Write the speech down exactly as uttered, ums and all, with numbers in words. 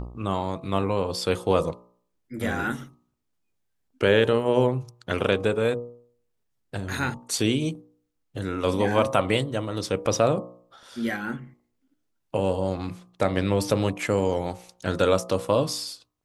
No, no los he jugado. Ya. Em, pero el Red Dead, Red, Ajá. em, sí. El- los God of Ya. War también, ya me los he pasado. Ya. O también me gusta mucho el The Last of Us.